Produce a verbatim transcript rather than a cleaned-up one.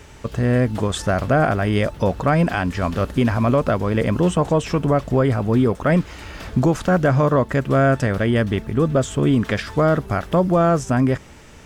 گسترده علیه اوکراین انجام داد. این حملات اوایل امروز آغاز شد و قوای هوایی اوکراین گفته ده ها راکت و طیاره بی پیلوت به سوی این کشور پرتاب و زنگ